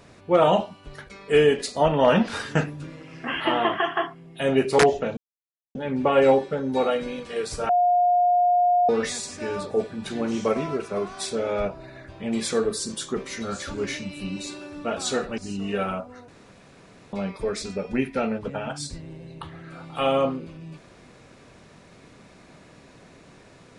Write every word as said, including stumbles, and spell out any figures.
Well, it's online, uh, and it's open. And by open, what I mean is that the course is open to anybody without uh, any sort of subscription or tuition fees. That's certainly the uh, online courses that we've done in the past. Um,